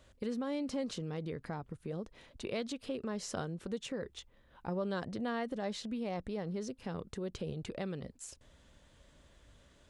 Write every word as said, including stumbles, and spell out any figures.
It is my intention, my dear Copperfield, to educate my son for the church. I will not deny that I should be happy on his account to attain to eminence.